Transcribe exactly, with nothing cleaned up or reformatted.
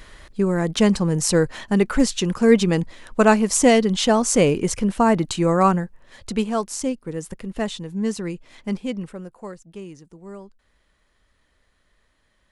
You are a gentleman, sir, and a Christian clergyman. What I have said and shall say is confided to your honour, to be held sacred as the confession of misery, and hidden from the coarse gaze of the world.